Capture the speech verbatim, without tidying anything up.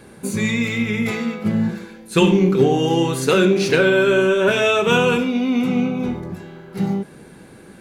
Sie zum großen Sterben